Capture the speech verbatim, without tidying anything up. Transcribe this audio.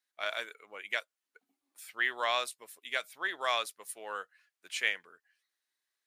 I, I what you got three Raws before you got three Raws before the Chamber.